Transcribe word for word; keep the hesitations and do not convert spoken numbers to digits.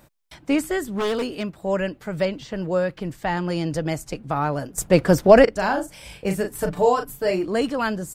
This is really important prevention work in family and domestic violence, because what it does is it supports the legal understanding